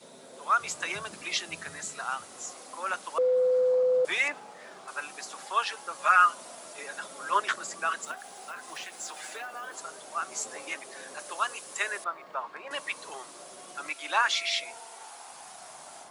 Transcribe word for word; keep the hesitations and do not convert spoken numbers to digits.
התורה מסתיימת בלי שניכנס לארץ. כל התורה סביב, אבל בסופו של דבר אנחנו לא נכנסים לארץ, רק, רק משה צופה על הארץ והתורה מסתיימת. התורה ניתנת במדבר, והנה פתאום המגילה השישית